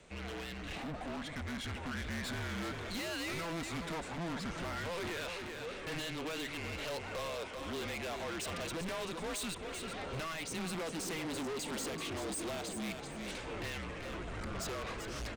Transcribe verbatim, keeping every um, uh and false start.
Hoe course conditions pretty decent, is it? Yeah, I know this is a tough course at times. Oh yeah, and then the weather can help uh, really make that harder sometimes. But no, the course was nice. It was about the same as it was for sectionals last week, and so.